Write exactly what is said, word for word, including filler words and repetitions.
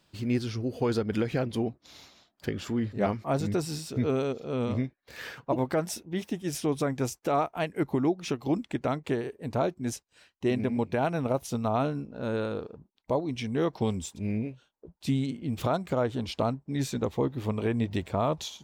chinesische Hochhäuser mit Löchern, so Feng Shui. Ja, ja. also das ist, äh, äh, mhm. aber ganz wichtig ist sozusagen, dass da ein ökologischer Grundgedanke enthalten ist, der in mhm. der modernen, rationalen äh, Bauingenieurkunst, mhm. die in Frankreich entstanden ist, in der Folge von René Descartes,